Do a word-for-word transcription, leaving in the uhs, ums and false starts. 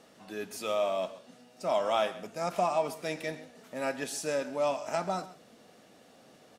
It's uh, it's all right. But I thought I was thinking, and I just said, well, how about